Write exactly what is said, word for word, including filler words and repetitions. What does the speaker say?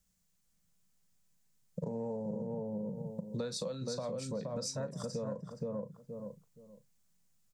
أوه. والله سؤال صعب شوية، بس هات اختيارات.